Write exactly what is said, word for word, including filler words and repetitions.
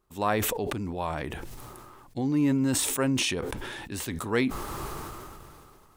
of life opened wide. Only in this friendship is the great